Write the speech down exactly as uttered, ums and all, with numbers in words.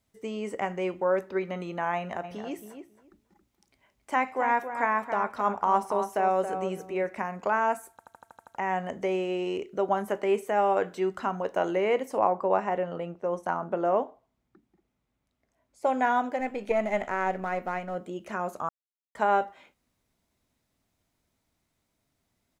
these, and they were three ninety-nine a piece. Techcraft Craft dot com also sells these beer can glass, and they the ones that they sell do come with a lid, so I'll go ahead and link those down below. So now I'm going to begin and add my vinyl decals on the cup.